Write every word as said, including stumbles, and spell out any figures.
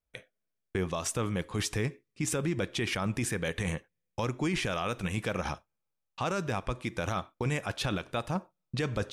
वे वास्तव में खुश थे कि सभी बच्चे शांति से बैठे हैं और कोई शरारत नहीं कर रहा। हर अध्यापक की तरह उन्हें अच्छा लगता था जब बच्चे